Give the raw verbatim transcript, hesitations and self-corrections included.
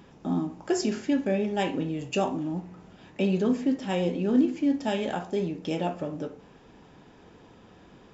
uh because you feel very light when you jog you know and you don't feel tired you only feel tired after you get up from the